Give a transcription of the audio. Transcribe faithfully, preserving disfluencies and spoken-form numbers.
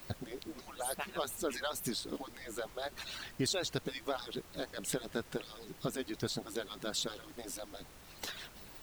hát még nullák, azt, azért azt is hogy nézem meg, és este pedig vár engem szeretettel az együttesnek az eladására, hogy nézzem meg.